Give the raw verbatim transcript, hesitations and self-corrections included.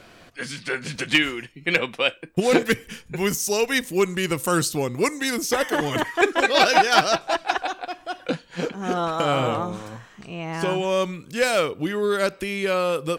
this is the, this is the dude, you know, but wouldn't be, with Slow Beef wouldn't be the first one, wouldn't be the second one. Yeah. Oh, uh, yeah. So um yeah, we were at the uh the